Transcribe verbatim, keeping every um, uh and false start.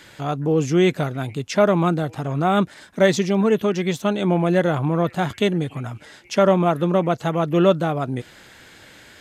بازجویی کردند که چرا من در ترانه‌ام رئیس جمهور تاجیکستان امامعلی رحمون را تحقیر میکنم، چرا مردم را به تبادلات دعوت می